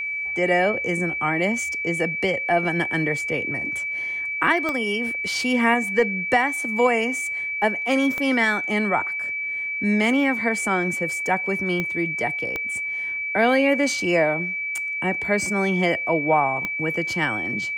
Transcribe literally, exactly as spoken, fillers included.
Ditto is an artist is a bit of an understatement. I believe she has the best voice of any female in rock. Many of her songs have stuck with me through decades. Earlier this year, I personally hit a wall with a challenge